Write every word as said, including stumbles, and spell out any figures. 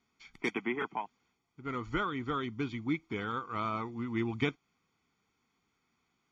Good to be here, Paul. It's been a very, very busy week there. Uh, we, we will get